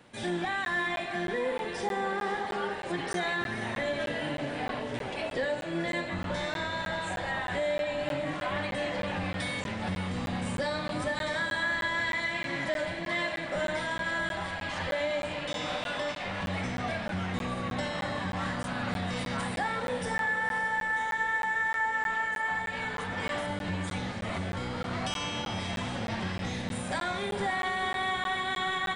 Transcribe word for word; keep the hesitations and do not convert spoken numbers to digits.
Like a little child with time fade, doesn't ever stay. Sometimes doesn't ever stay. Sometimes, sometimes.